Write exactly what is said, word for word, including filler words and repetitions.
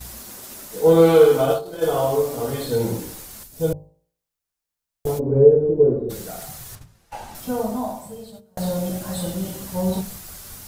오늘 말씀에 나오는 다윗은 왜 쓰고 있습니다.